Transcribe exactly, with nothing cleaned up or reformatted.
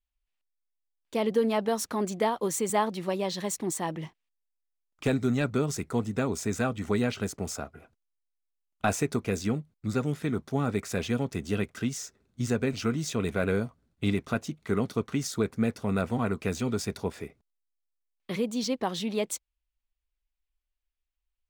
Caledonia Birds candidat au César du voyage responsable. Caledonia Birds est candidat au César du voyage responsable. À cette occasion, nous avons fait le point avec sa gérante et directrice, Isabelle Joly, sur les valeurs et les pratiques que l'entreprise souhaite mettre en avant à l'occasion de ces trophées. Rédigé par Juliette